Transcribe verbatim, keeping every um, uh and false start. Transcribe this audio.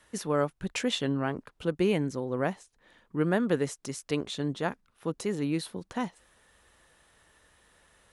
These were of patrician rank, plebeians all the rest. Remember this distinction, Jack, for 'tis a useful test.